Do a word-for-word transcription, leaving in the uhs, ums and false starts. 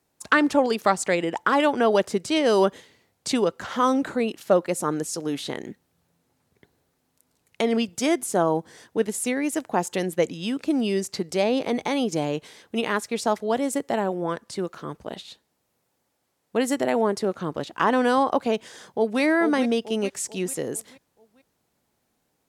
I'm totally frustrated. I don't know what to do, to a concrete focus on the solution. And we did so with a series of questions that you can use today and any day when you ask yourself, what is it that I want to accomplish? What is it that I want to accomplish? I don't know. Okay, well, where am I making excuses?